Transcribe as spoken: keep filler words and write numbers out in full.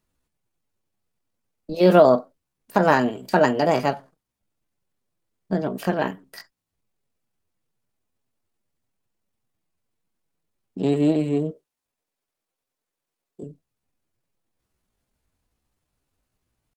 ยุโรปฝรั่งฝรั่งก็ได้ครับฝรั่งฝรั่งอือฮึอือฮึ